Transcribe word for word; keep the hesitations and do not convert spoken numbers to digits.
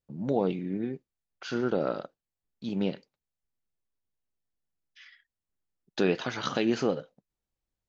墨鱼汁的意面，对，它是黑色的。